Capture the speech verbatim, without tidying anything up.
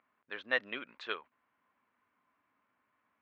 There's Ned Newton, too.